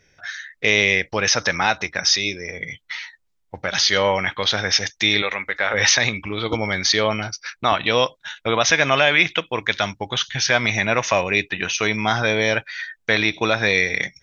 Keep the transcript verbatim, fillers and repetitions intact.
eh, por esa temática, así, de operaciones, cosas de ese estilo, rompecabezas, incluso como mencionas. No, yo lo que pasa es que no la he visto porque tampoco es que sea mi género favorito. Yo soy más de ver películas de,